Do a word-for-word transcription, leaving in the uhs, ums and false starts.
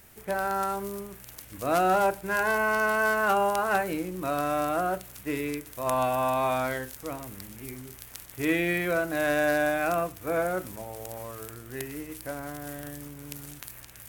come, but now I must depart from you to an evermore return.